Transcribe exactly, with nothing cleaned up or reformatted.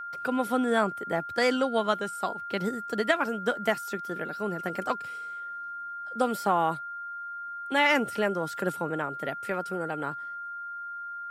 kommer få nya antidepp. Det är lovade saker hit. Och det, det har varit en destruktiv relation helt enkelt. Och de sa, när jag äntligen då skulle få min antidepp, för jag var tvungen att lämna